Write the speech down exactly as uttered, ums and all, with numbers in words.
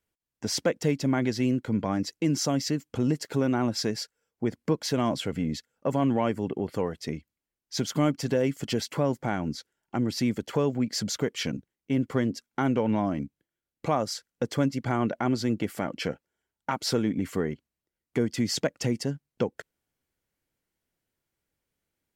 The Spectator magazine combines incisive political analysis with books and arts reviews of unrivaled authority. Subscribe today for just twelve pounds and receive a twelve-week subscription in print and online, plus a twenty pounds Amazon gift voucher, absolutely free. Go to spectator dot com.